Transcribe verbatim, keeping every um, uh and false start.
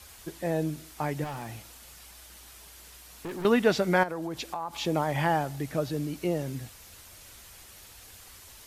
and I die. It really doesn't matter which option I have, because in the end,